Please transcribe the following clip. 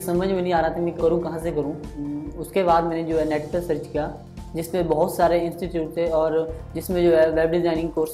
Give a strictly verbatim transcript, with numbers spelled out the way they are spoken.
समझ में नहीं आ रहा था मैं करूँ कहाँ से करूँ। उसके बाद मैंने जो है नेट पर सर्च किया जिस पे बहुत सारे इंस्टीट्यूट थे और जिसमें जो है वेब डिज़ाइनिंग कोर्स